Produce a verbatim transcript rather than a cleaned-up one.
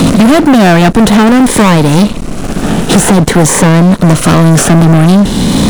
"You had Mary up in town on Friday," he said to his son on the following Sunday morning.